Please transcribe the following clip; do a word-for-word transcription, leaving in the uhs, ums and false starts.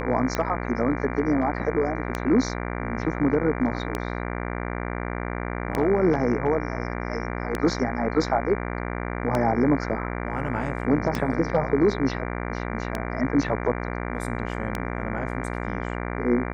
وانصحك لو انت الدنيا معاك حلوه يعني في الفلوس شوف مدرب مخصوص هو اللي هي هو اللي هي هي- هيدوس يعني هيدوس عليك وهيعلمك صح ما انا معايا فلوس وانت عشان بتدفع فلوس مش هت... مش مش ه- يعني انت مش هتبطل بص انت مش فاهمني، انا معايا فلوس كتير ايه